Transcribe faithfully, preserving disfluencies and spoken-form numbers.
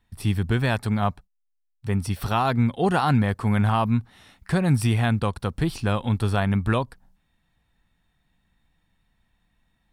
positive Bewertung ab. Wenn Sie Fragen oder Anmerkungen haben, können Sie Herrn Doktor Pichler unter seinem Blog